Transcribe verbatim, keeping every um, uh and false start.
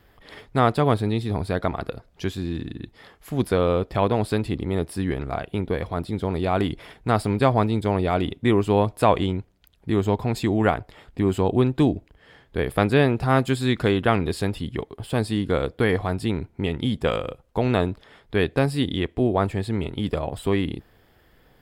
那交感神经系统是在干嘛的？就是负责调动身体里面的资源来应对环境中的压力。那什么叫环境中的压力？例如说噪音，例如说空气污染，例如说温度，对，反正它就是可以让你的身体有算是一个对环境免疫的功能，对，但是也不完全是免疫的哦，所以